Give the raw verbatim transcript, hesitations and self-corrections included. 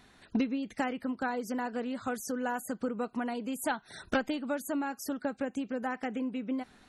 विविध कार्यक्रमको आयोजना गरी हर्षोल्लासपूर्वक मनाइँदैछ। प्रत्येक वर्ष माघ शुल्क प्रतिपदाका दिन विभिन्न